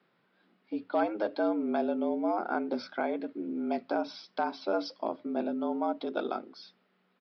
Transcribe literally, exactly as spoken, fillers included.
He coined the term melanoma and described metastasis of melanoma to the lungs.